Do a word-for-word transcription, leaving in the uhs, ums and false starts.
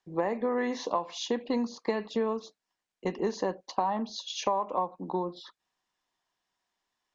vagaries of shipping schedules, it is at times short of goods.